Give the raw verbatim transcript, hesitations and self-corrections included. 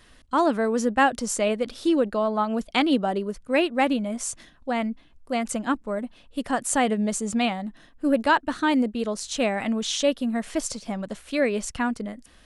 Oliver was about to say that he would go along with anybody with great readiness when, glancing upward, he caught sight of Missus Mann, who had got behind the beadle's chair and was shaking her fist at him with a furious countenance.